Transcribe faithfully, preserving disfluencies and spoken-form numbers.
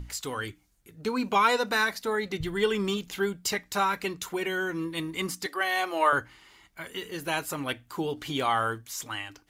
Backstory. Do we buy the backstory? Did you really meet through TikTok and Twitter and, and Instagram, or is that some like cool P R slant?